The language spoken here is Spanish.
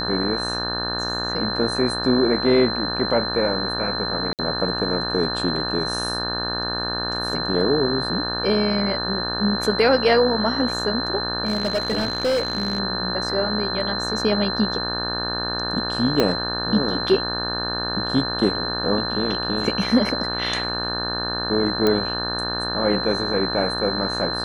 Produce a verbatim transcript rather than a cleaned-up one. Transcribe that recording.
¿Ves? Sí. Entonces, ¿tú de qué, qué parte era donde estaba tu familia? La parte norte de Chile, que es Santiago o algo así. Eh, Santiago queda como más al centro. En la parte norte, la ciudad donde yo nací se llama Iquique. Iquilla. Oh. Iquique. Iquique. Ok, ok. Sí. Cool, cool. Oh, entonces ahorita estás más al sur.